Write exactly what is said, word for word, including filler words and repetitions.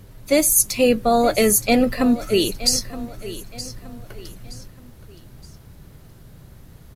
This table is incomplete.